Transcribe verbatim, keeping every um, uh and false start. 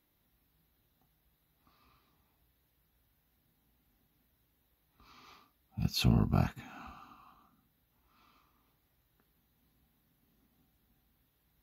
That's sore back.